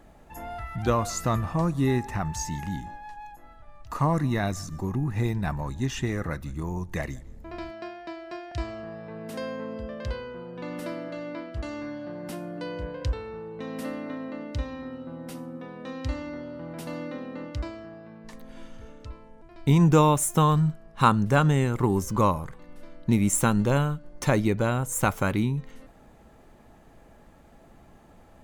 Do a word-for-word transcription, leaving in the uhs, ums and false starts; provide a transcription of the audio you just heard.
داستان‌های تمثیلی، کاری از گروه نمایش رادیو دری. این داستان همدم روزگار، نویسنده طیبه صفری،